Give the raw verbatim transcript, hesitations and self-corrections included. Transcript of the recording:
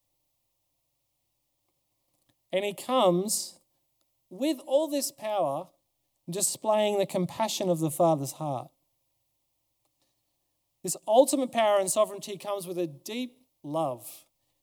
And he comes with all this power, displaying the compassion of the Father's heart. This ultimate power and sovereignty comes with a deep love.